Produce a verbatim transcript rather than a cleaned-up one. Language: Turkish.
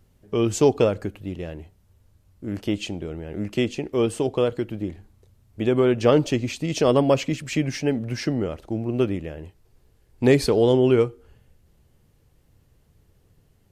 Ölse o kadar kötü değil yani. Ülke için diyorum yani. Ülke için ölse o kadar kötü değil. Bir de böyle can çekiştiği için adam başka hiçbir şey düşüne, düşünmüyor artık. Umurunda değil yani. Neyse olan oluyor.